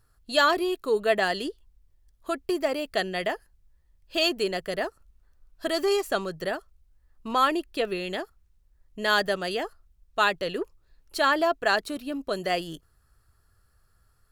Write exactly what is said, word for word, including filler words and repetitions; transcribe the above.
యారే కూగడాలి, హుట్టిదరె కన్నడ, హే దినకర, హృదయసముద్ర, మాణిక్యవీణ, నాదమయ పాటలు చాలా ప్రాచుర్యం పొందాయి.